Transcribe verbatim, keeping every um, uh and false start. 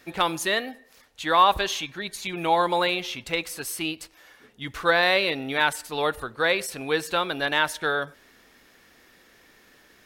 comes in to your office. She greets you normally. She takes a seat. You pray and you ask the Lord for grace and wisdom, and then ask her,